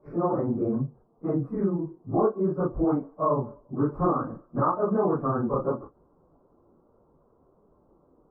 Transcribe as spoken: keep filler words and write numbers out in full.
no end game, and two, what is the point of return? Not of no return, but the